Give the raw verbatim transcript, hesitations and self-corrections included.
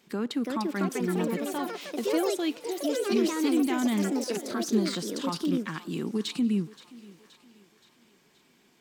go to a go conference to a in and of itself, it feels like you're sitting, you're sitting down and a person is just talking at you, which can be